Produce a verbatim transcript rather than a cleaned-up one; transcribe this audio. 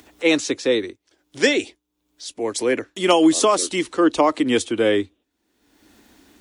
and six eighty. The sports leader. You know, we saw Steve Kerr talking yesterday